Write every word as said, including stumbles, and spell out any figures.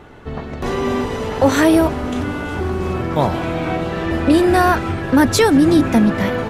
おはよう。ああ。みんな街を見に行ったみたい。